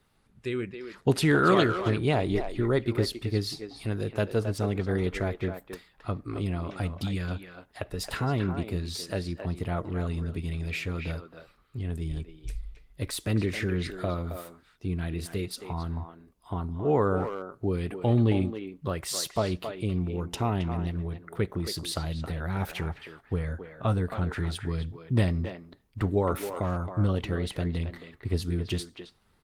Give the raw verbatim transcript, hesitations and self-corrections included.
they would. They would well, to your earlier point, point, yeah, you're, you're right because because you know that that doesn't sound like a very attractive, uh, you know, idea at this time because, as you pointed out, really in the beginning of the show, the you know the expenditures of the United States on on war would only like spike in wartime and then would quickly subside thereafter, where other countries would then dwarf our military spending because we would just